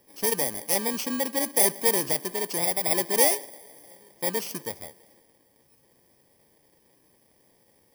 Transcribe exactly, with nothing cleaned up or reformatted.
ছেড়ে দেয় না, এমন সুন্দর করে টাইপ করে যাতে করে চেহারাটা ভালো করে প্রদর্শিত হয়।